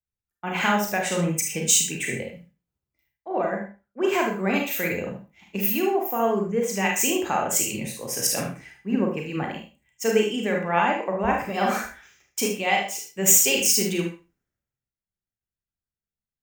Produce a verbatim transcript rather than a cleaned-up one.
on how special needs kids should be treated. Or, we have a grant for you. If you will follow this vaccine policy in your school system, we will give you money. So they either bribe or blackmail to get the states to do